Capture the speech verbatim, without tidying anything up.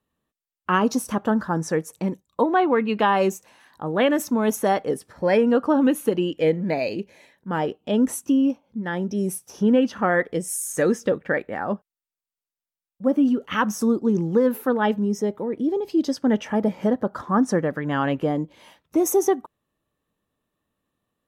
I just tapped on concerts, and oh my word, you guys, Alanis Morissette is playing Oklahoma City in May. My angsty nineties teenage heart is so stoked right now. Whether you absolutely live for live music, or even if you just want to try to hit up a concert every now and again, this is a